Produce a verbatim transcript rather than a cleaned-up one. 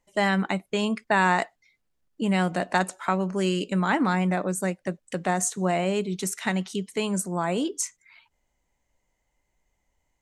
them. I think that, you know, that that's probably, in my mind, that was like the, the best way to just kind of keep things light.